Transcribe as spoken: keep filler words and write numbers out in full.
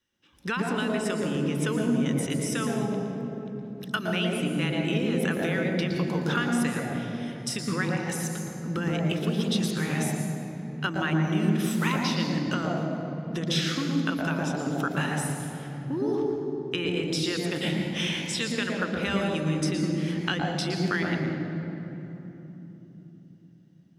God's love is so big, it's so immense, it's so amazing that it is a very difficult concept to grasp. But if we can just grasp a minute fraction of the truth of God's love for us, woo, it's just gonna, it's just gonna propel you into a different